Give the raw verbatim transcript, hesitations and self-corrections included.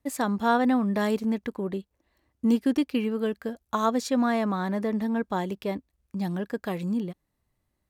സംഭാവന ഉണ്ടായിരുന്നിട്ടുകൂടി, നികുതി കിഴിവുകൾക്ക് ആവശ്യമായ മാനദണ്ഡങ്ങൾ പാലിക്കാൻ ഞങ്ങൾക്ക് കഴിഞ്ഞില്ല.